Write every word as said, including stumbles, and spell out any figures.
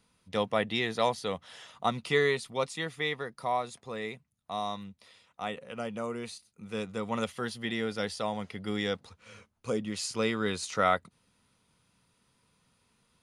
Dope ideas also. I'm curious, what's your favorite cosplay? Um, I and I noticed the the one of the first videos I saw when Kaguya pl- played your Sleigh Riz track.